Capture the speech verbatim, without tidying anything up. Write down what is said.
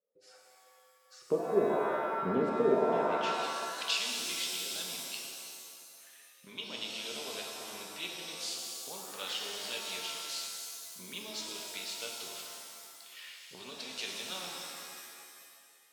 Спокойно, не вдумывайтесь. К чему лишние заминки? Мимо никелированных урн пепельниц он прошел, задерживаясь. Мимо службиста тоже. Внутри терминала